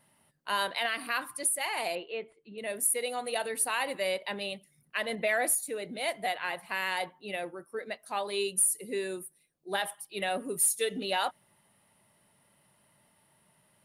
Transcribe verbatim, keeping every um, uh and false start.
Um, and I have to say, it's, you know, sitting on the other side of it, I mean, I'm embarrassed to admit that I've had, you know, recruitment colleagues who've left, you know, who've stood me up